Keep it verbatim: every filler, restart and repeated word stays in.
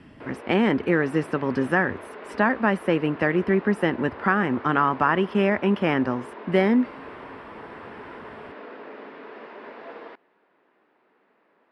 and irresistible desserts. Start by saving thirty-three percent with Prime on all body care and candles. Then